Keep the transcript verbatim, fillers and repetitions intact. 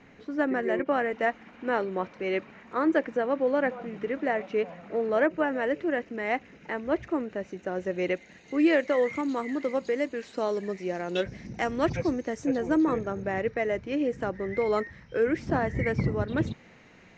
olumsuz əməlləri barədə məlumat verib. Ancaq cavab olaraq bildiriblər ki, onlara bu əməli törətməyə Əmlak Komitəsi icazə verib. Bu yerdə Orxan Mahmudova belə bir sualımız yaranır. Əmlak Komitəsi nə zamandan bəri bələdiyyə hesabında olan örüş sahəsi və suvarma